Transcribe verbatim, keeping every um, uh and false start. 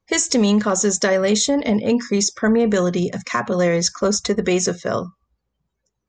Histamine causes dilation and increased permeability of capillaries close to the basophil.